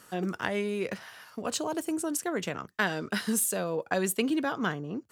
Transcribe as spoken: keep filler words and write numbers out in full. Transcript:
Um, I watch a lot of things on Discovery Channel. Um, so I was thinking about mining.